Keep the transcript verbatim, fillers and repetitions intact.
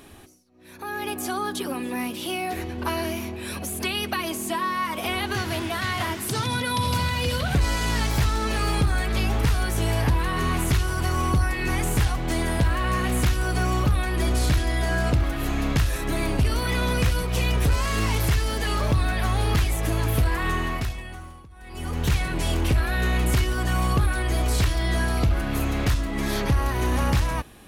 Already told you I'm right here. I will stay by your side every night. I don't know why you hide from the one and close your eyes to the one mess up and lie to the one that you love. When you know you can cry to the one always confide, and the one you can be kind to the one that you love. I